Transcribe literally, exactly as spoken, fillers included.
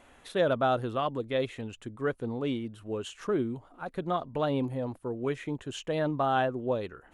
said about his obligations to Griffin Leeds was true, I could not blame him for wishing to stand by the waiter.